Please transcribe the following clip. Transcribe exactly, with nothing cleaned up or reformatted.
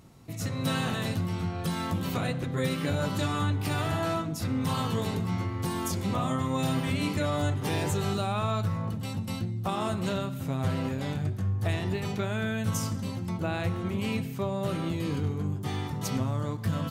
Tonight, fight the break of dawn. Come tomorrow, tomorrow I'll be gone. There's a log on the fire, and it burns like me for you. Tomorrow comes